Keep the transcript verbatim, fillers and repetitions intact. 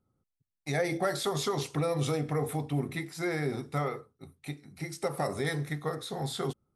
E aí, quais são os seus planos aí para o futuro? O que que você está, que, que que você está fazendo? Que, quais são os seus